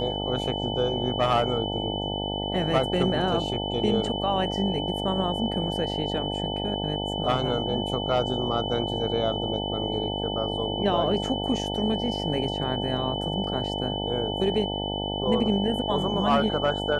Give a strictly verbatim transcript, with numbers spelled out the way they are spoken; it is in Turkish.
O şekilde bir bahane uydururdum. Evet, Ben benim kömür taşıyıp benim geliyorum. çok acil gitmem lazım. Kömür taşıyacağım çünkü. Evet, Aynen benim madenle. çok acil madencilere yardım etmem gerekiyor. Ben Ya Zonguldak'a ay, çok gidiyorum. koşturmacı içinde geçerdi ya. Tadım kaçtı. Evet, Böyle bir ne doğru. bileyim ne O zaman zaman hangi arkadaşlar